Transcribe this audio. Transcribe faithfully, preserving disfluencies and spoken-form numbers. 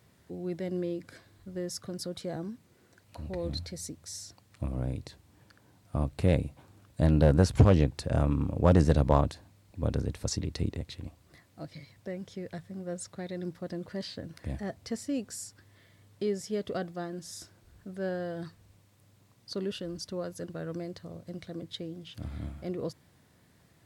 we then make this consortium called okay. T six. All right. Okay. And uh, this project, um, what is it about? What does it facilitate, actually? Okay, thank you. I think that's quite an important question. Yeah. Uh, T six is here to advance the solutions towards environmental and climate change. Uh-huh. And we also